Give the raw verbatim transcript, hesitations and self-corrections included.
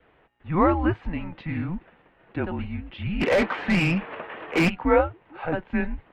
You're listening to W G X C, Acra, Hudson,